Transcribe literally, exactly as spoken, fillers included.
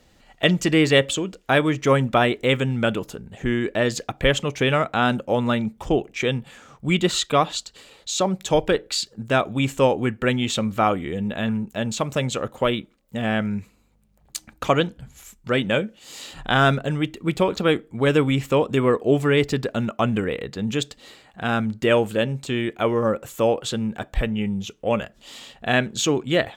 In today's episode, I was joined by Evan Middleton, who is a personal trainer and online coach, and we discussed some topics that we thought would bring you some value and, and, and some things that are quite um, current right now. Um, and we we talked about whether we thought they were overrated and underrated, and just um, delved into our thoughts and opinions on it. Um, so yeah,